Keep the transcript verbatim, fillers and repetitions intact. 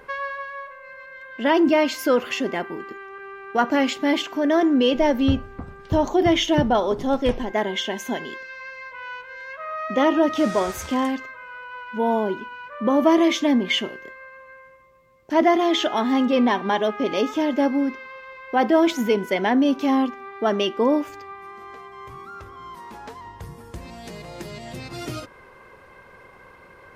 رنگش سرخ شده بود و پشت پشت کنان می دوید تا خودش را به اتاق پدرش رسانید. در را که باز کرد، وای، باورش نمی شد. پدرش آهنگ نغمه را پلی کرده بود و داشت زمزمه می کرد و می گفت: